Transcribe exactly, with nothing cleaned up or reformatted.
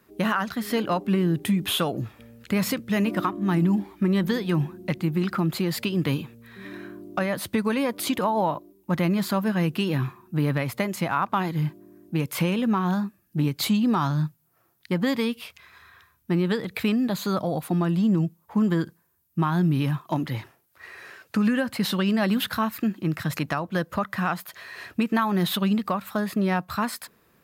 Jeg har aldrig selv oplevet dyb sorg. Det har simpelthen ikke ramt mig endnu, men jeg ved jo, at det vil komme til at ske en dag. Og jeg spekulerer tit over, hvordan jeg så vil reagere. Vil jeg være i stand til at arbejde? Vil jeg tale meget? Vil jeg tie meget? Jeg ved det ikke, men jeg ved, at kvinden, der sidder over for mig lige nu, hun ved meget mere om det. Du lytter til Sorine og Livskraften, en Kristeligt Dagblad podcast. Mit navn er Sorine Gotfredsen, jeg er præst.